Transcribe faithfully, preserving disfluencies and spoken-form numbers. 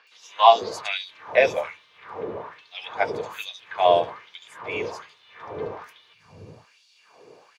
last time ever I would have to fill up the car with diesel.